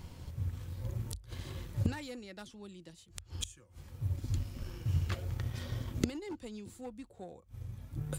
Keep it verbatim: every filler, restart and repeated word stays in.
Na ye ne da so leadership. Sure. Mene mpanyimfo bi ko